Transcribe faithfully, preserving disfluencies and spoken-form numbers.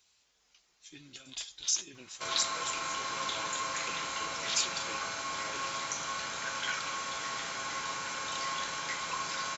Finnland, das ebenfalls auf dem Doppelmarathon-Protokoll einzutreten bereit war.